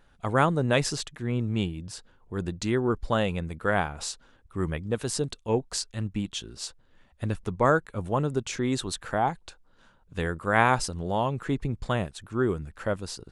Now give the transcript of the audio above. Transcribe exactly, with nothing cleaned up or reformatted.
Around the nicest green meads, where the deer were playing in the grass, grew magnificent oaks and beeches, and if the bark of one of the trees was cracked, there grass and long creeping plants grew in the crevices.